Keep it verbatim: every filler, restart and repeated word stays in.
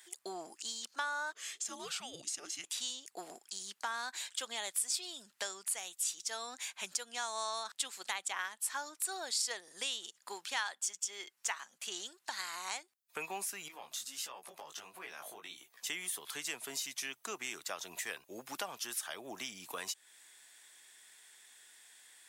五一八，小老鼠小写 T 五一八，重要的资讯都在其中，很重要哦。祝福大家操作顺利，股票直直涨停板。本公司以往之绩效不保证未来获利，且与所推荐分析之个别有价证券无不当之财务利益关系。